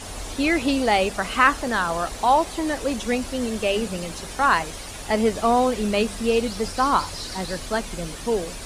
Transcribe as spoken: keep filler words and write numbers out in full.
Here he lay for half an hour, alternately drinking and gazing in surprise at his own emaciated visage as reflected in the pool.